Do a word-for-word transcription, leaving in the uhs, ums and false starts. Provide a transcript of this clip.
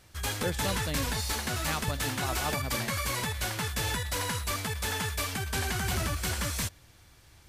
There's something that happened in life. I don't have an answer.